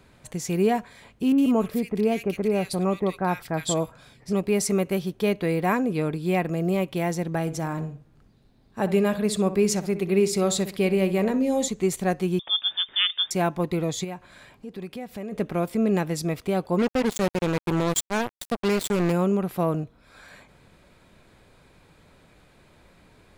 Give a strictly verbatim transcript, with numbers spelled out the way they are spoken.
στη Συρία, ή η μορφή τρία και τρία στο Νότιο Κάφκασο, στην οποία συμμετέχει και το Ιράν, Γεωργία, Αρμενία και Αζερμπαϊτζάν. Αντί να χρησιμοποιήσει αυτή την κρίση ως ευκαιρία για να μειώσει τη στρατηγική από τη Ρωσία, η Τουρκία φαίνεται πρόθυμη να δεσμευτεί ακόμη περισσότερο με τη Μόσχα στο πλαίσιο νέων μορφών.